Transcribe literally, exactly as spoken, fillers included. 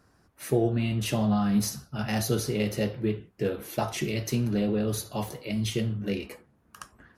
Four main shorelines are associated with the fluctuating levels of the ancient lake.